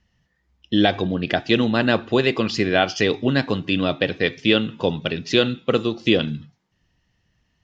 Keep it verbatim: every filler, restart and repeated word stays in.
La comunicación humana puede considerarse una continua percepción, comprensión, producción.